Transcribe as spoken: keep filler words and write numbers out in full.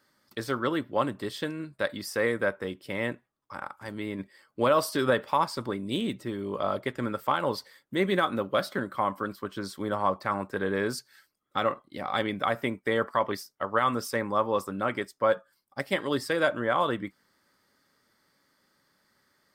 is there really one addition that you say that they can't? I mean, what else do they possibly need to uh, get them in the finals? Maybe not in the Western Conference, which is, we know how talented it is. I don't, yeah, I mean, I think they are probably around the same level as the Nuggets, but I can't really say that in reality. Because